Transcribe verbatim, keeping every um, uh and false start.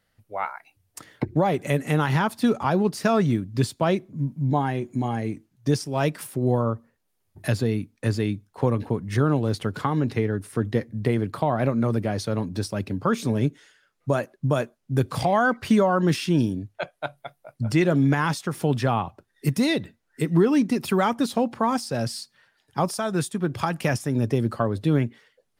why? Right. And and I have to, I will tell you, despite my my dislike for as a as a quote unquote journalist or commentator for D- David Carr, I don't know the guy, so I don't dislike him personally, but but the Carr P R machine did a masterful job. It did. It really did throughout this whole process, outside of the stupid podcast thing that David Carr was doing.